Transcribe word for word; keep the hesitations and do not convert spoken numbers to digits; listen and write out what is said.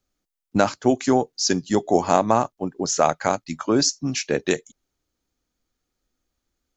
Nach Tokio sind Yokohama und Osaka die größten Städte